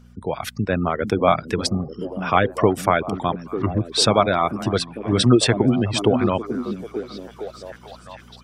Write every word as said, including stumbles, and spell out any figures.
God Aften Danmark, og det var, det var sådan et high-profile program. Mm-hmm. Så var der, de var, de var nødt til at gå ud med historien om,